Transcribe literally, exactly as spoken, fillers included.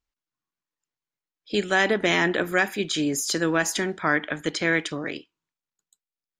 He led a band of refugees to the western part of the territory.